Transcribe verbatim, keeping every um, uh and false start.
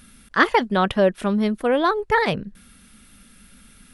I have not heard from him for a long time.